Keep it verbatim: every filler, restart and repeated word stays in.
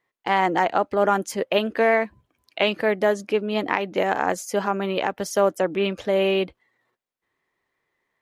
and I upload onto Anchor. Anchor does give me an idea as to how many episodes are being played.